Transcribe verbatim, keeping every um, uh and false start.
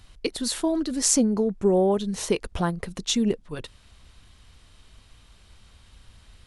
It was formed of a single broad and thick plank of the tulip wood.